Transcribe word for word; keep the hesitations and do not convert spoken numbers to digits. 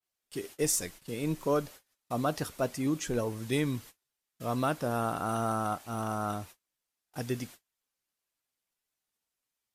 כעסק, כאין קוד, רמת אכפתיות של העובדים, רמת ה...